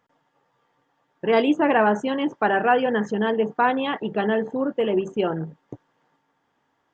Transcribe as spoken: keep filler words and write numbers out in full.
Realiza grabaciones para Radio Nacional de España y Canal Sur Televisión.